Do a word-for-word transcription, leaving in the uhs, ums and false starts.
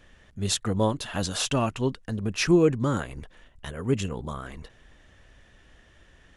Miss Grammont has a startled and matured mind, an original mind.